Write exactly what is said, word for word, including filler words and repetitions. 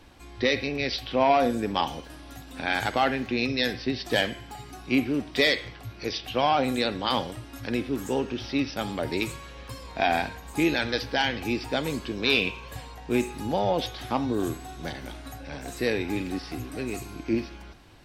taking a straw in the mouth. Uh, according to Indian system, if you take a straw in your mouth and if you go to see somebody, uh, he'll understand he is coming to me with most humble manner. Uh, so he'll receive. He's